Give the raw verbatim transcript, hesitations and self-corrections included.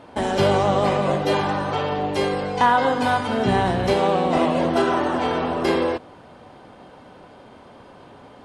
Out of nothing at all.